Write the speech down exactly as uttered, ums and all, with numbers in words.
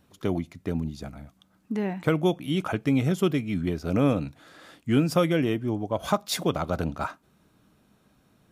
되고 있기 때문이잖아요. 네. 결국 이 갈등이 해소되기 위해서는 윤석열 예비후보가 확 치고 나가든가